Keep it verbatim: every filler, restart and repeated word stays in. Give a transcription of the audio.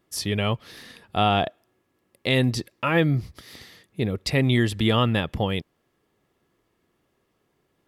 you know? Uh, and I'm, you know, ten years beyond that point.